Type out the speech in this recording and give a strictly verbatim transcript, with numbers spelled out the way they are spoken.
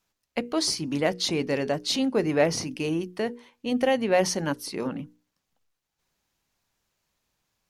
È possibile accedere da cinque diversi gate in tre diverse nazioni.